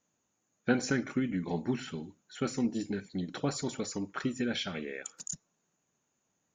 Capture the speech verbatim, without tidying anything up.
vingt-cinq rue du Grand Bousseau, soixante-dix-neuf mille trois cent soixante Prizay-la-Charrière